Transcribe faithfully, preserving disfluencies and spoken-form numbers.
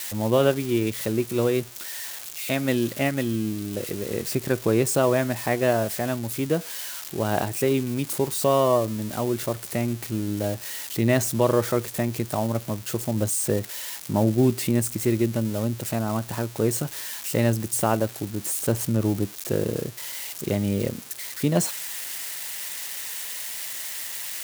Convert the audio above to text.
الموضوع ده بيخليك اللي هو ايه، اعمل اعمل فكرة كويسة واعمل حاجة فعلا مفيدة، وهتلاقي مية فرصة من اول شارك تانك لناس بره شارك تانك انت عمرك ما بتشوفهم، بس موجود في ناس كتير جدا. لو انت فعلا عملت حاجة كويسة تلاقي ناس بتساعدك وبتستثمر وبت يعني في ناس